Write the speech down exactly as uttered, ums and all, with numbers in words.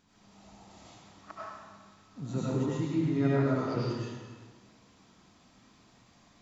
запусти где я нахожусь.